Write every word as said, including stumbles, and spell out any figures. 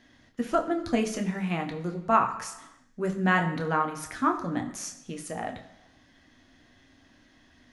The footman placed in her hand a little box, "With Madame du Launy's compliments," he said.